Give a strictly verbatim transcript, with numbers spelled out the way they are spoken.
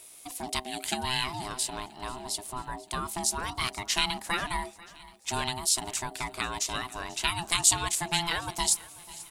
For W Q A L, you also might know him as a former Dolphins linebacker, Channing Crowder, joining us in the TrueCare College Live Line. Channing, thanks so much for being on with us.